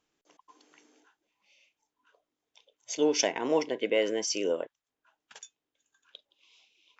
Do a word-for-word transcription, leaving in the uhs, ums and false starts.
слушай а можно тебя изнасиловать